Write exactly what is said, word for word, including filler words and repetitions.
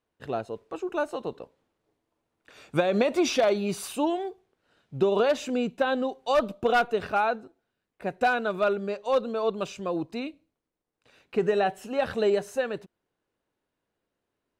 איך לעשות? פשוט לעשות אותו. והאמת היא שהיישום דורש מאיתנו עוד פרט אחד, קטן אבל מאוד מאוד משמעותי, כדי להצליח ליישם את